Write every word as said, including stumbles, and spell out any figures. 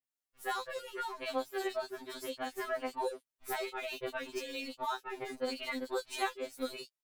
సాంప్రదాయిక ఉండే వస్తువుల కోసం చూసే కస్టమర్లకు సరిపడేటువంటి చేయలేని కాన్ఫిడెన్స్ దొరికినందుకు చిరాకేస్తుంది.